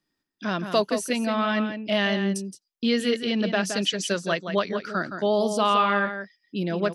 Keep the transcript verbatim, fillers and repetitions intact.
um, um, focusing on, and is it in the best interest of like what your current goals are, you know, what